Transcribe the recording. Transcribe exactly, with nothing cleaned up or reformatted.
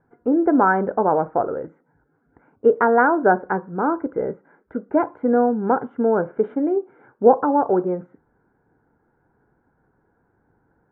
in the mind of our followers. It allows us as marketers to get to know much more efficiently what our audience